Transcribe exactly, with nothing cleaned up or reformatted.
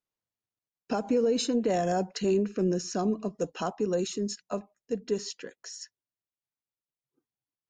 Population data obtained from the sum of the populations of the districts.